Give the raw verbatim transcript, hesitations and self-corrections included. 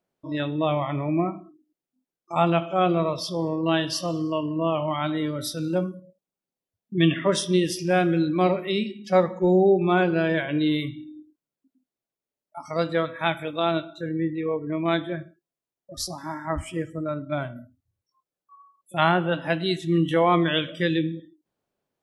رضي الله عنهما قال قال رسول الله صلى الله عليه وسلم من حسن إسلام المرء تركه ما لا يعنيه. أخرجه الحافظان الترمذي وابن ماجه وصححه الشيخ الألباني. فهذا الحديث من جوامع الكلم